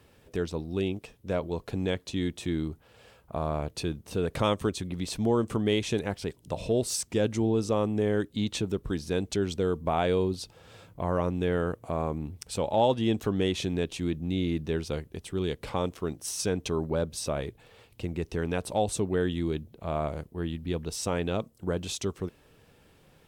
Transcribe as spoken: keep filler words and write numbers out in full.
There's a link that will connect you to uh, to, to the conference. We'll give you some more information. Actually, the whole schedule is on there. Each of the presenters, their bios are on there. Um, so all the information that you would need, there's a it's really a conference center website can get there, and that's also where you would uh, where you'd be able to sign up, register for.